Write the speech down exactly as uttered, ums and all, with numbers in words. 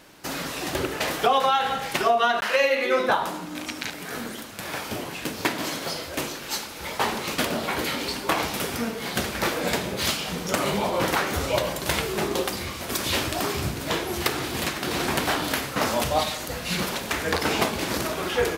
Dobar, dobar, tri minuta. Opa.